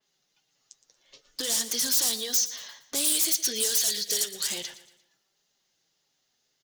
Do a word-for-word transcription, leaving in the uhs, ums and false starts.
Durante esos años, Davis estudió salud de la mujer.